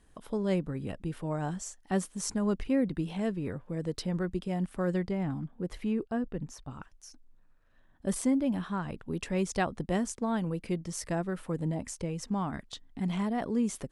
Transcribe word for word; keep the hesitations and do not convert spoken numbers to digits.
Full labor yet before us, as the snow appeared to be heavier where the timber began further down, with few open spots. Ascending a height, we traced out the best line we could discover for the next day's march, and had at least the